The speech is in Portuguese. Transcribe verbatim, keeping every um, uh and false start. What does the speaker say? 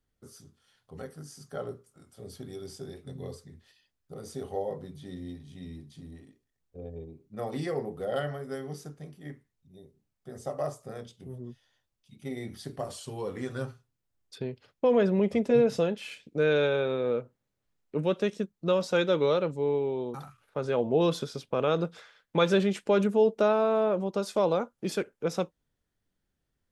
Como é que esses caras transferiram esse negócio aqui? Então, esse hobby de, de, de é, não ir ao lugar, mas aí você tem que pensar bastante do Uhum. que, que se passou ali, né? Sim. Pô, mas muito interessante. É, eu vou ter que dar uma saída agora, vou fazer almoço, essas paradas. Mas a gente pode voltar, voltar a se falar. Isso, é- essa